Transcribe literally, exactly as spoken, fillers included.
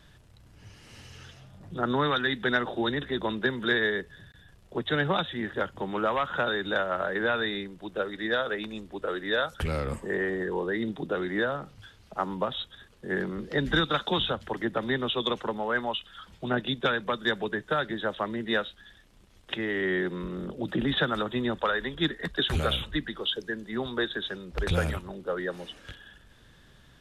una nueva ley penal juvenil que contemple cuestiones básicas como la baja de la edad de imputabilidad, de inimputabilidad, claro. eh, o de imputabilidad, ambas, eh, entre otras cosas, porque también nosotros promovemos una quita de patria potestad a aquellas familias que um, utilizan a los niños para delinquir. Este es un claro. caso típico, setenta y una veces en tres claro. años nunca habíamos